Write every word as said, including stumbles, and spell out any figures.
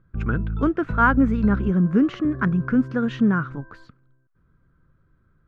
und befragen Sie nach Ihren Wünschen an den künstlerischen Nachwuchs.